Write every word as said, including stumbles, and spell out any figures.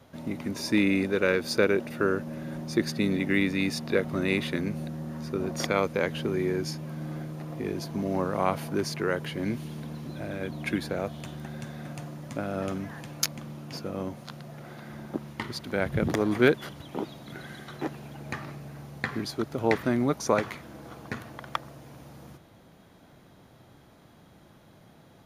You can see that I've set it for sixteen degrees east declination, so that south actually is is more off this direction, uh, true south. Um, so just to back up a little bit, here's what the whole thing looks like.